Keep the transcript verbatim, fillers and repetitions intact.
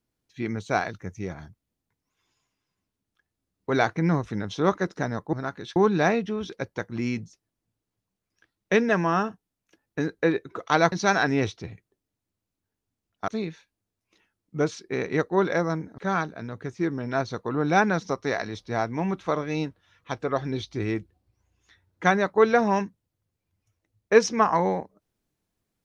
في مسائل كثيرة. ولكنه في نفس الوقت كان يقول هناك يقول لا يجوز التقليد، إنما على الإنسان أن يجتهد. لطيف. بس يقول أيضا قال أنه كثير من الناس يقولون لا نستطيع الاجتهاد، مو متفرغين حتى نروح نجتهد. كان يقول لهم اسمعوا